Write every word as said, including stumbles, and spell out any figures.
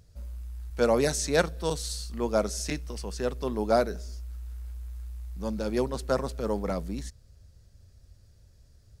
pero había ciertos lugarcitos o ciertos lugares donde había unos perros pero bravísimos.